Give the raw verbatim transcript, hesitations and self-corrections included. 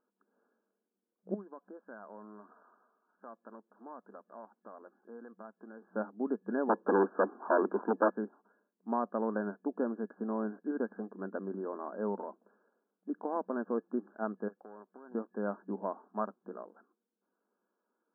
Kuiva kesä on saattanut maatilat ahtaalle. Eilen päättyneissä budjettineuvotteluissa hallitus lupasi maatalouden tukemiseksi noin yhdeksänkymmentä miljoonaa euroa. Mikko Haapanen soitti M T K:n puheenjohtaja Juha Marttilalle.